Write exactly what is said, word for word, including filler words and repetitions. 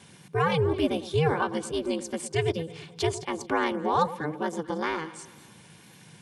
Brian will be the hero of this evening's festivity, just as Brian Walford was of the last.